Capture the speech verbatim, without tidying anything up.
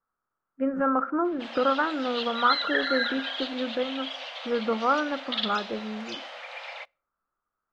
Він замахнувсь здоровенною ломакою, вибігши в людину, і задоволено погладив її.